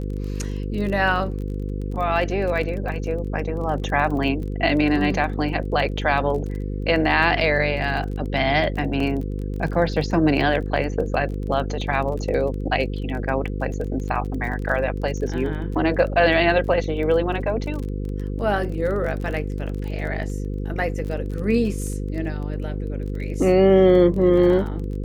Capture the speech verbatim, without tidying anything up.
you know? Well, I do, I do, I do, I do love traveling. I mean, and I definitely have like traveled in that area a bit. I mean, of course, there's so many other places I'd love to travel to, like, you know, go to places in South America. Are there places you uh-huh. want to go? Are there any other places you really want to go to? Well, Europe. I'd like to go to Paris. I'd like to go to Greece. You know, I'd love to go to Greece. Mm-hmm. You know?